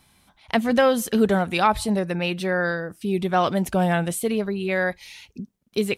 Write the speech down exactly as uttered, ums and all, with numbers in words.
And for those who don't have the option, they're the major few developments going on in the city every year. Is it